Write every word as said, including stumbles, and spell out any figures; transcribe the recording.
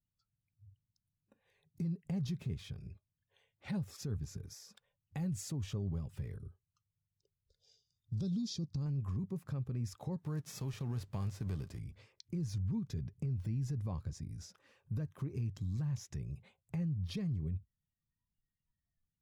In education, health services, and social welfare. The Lucio Tan Group of Companies' corporate social responsibility is rooted in these advocacies that create lasting and genuine